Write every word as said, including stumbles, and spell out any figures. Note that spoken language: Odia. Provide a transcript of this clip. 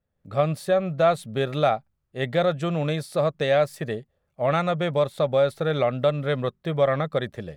ଘନ୍‌ଶ୍ୟାମ୍ ଦାସ୍ ବିର୍ଲା ଏଗାର ଜୁନ୍ ଉଣେଇଶଶହ ତେୟାଶିରେ ଅଣାନବେ ବର୍ଷ ବୟସରେ ଲଣ୍ଡନରେ ମୃତ୍ୟୁବରଣ କରିଥିଲେ ।